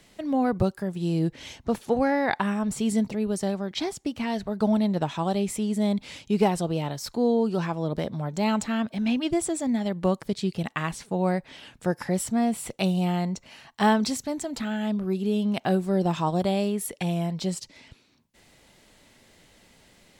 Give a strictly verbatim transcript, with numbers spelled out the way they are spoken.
more book review before um, season three was over, just because we're going into the holiday season. You guys will be out of school. You'll have a little bit more downtime. And maybe this is another book that you can ask for for Christmas and um, just spend some time reading over the holidays and just